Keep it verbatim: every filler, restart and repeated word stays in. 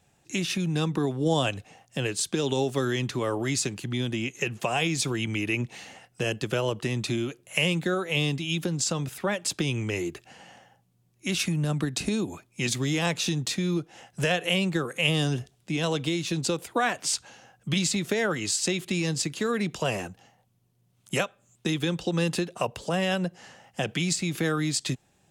issue number one, and it spilled over into our recent community advisory meeting that developed into anger and even some threats being made. Issue number two is reaction to that anger and the allegations of threats. B C Ferries Safety and Security Plan. Yep, they've implemented a plan at B C Ferries to